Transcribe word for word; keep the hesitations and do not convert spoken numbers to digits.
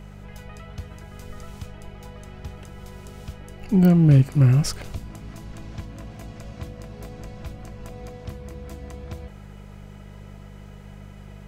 Then make mask.